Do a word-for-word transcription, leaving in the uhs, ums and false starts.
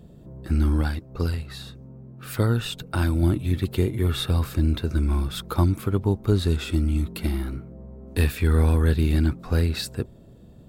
in the right place. First, I want you to get yourself into the most comfortable position you can. If you're already in a place that